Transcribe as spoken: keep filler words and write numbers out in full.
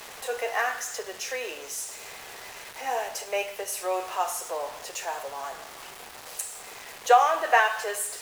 took an axe to the trees to make this road possible to travel on. John the Baptist